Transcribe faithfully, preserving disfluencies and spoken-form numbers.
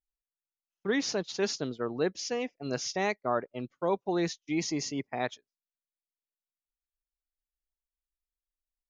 Three such systems are libsafe and the StatGuard and ProPolice G C C patches.